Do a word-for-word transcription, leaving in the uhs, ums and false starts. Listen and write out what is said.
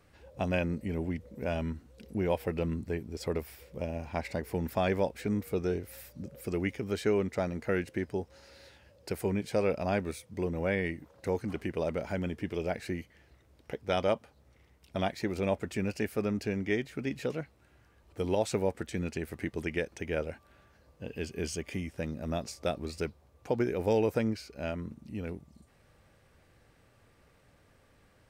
And then, you know, we um, we offered them the, the sort of uh, hashtag phone five option for the for the week of the show, and try and encourage people to phone each other. And I was blown away talking to people about how many people had actually picked that up, and actually it was an opportunity for them to engage with each other. The loss of opportunity for people to get together is is the key thing, and that's that was the probably of all the things, um, you know.